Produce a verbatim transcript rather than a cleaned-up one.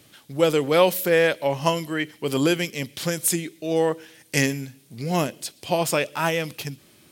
whether well-fed or hungry, whether living in plenty or in want. Paul said, I am content